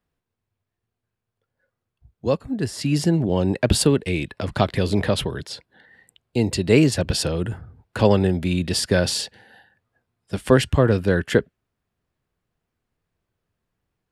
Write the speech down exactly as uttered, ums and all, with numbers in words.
Welcome to Season one, Episode eight of Cocktails and Cuss Words. In today's episode, Cullen and V discuss the first part of their trip